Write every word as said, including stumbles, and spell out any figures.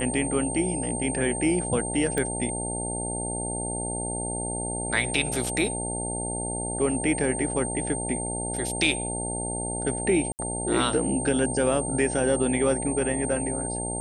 Nineteen twenty, nineteen thirty, forty या fifty? Nineteen fifty, twenty, thirty, forty, fifty? Fifty. Fifty? हाँ। एकदम गलत जवाब। देश आजाद होने के बाद क्यों करेंगे दांडी मार्च?